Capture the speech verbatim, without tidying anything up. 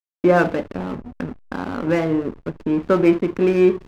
ya but um uh well okay so basically